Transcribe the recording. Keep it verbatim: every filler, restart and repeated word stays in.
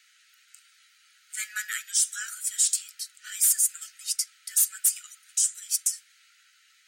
Wenn man eine Sprache versteht, heißt es noch nicht, dass man sie auch gut spricht.